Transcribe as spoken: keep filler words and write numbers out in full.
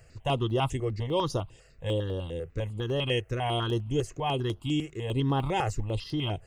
di Africo Gioiosa eh, per vedere tra le due squadre chi eh, rimarrà sulla scia